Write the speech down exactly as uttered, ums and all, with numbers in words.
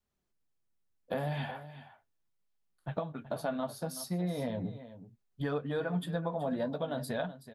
Eh, es compl- o sea, no sé si... Yo, yo duré mucho tiempo como lidiando con la ansiedad.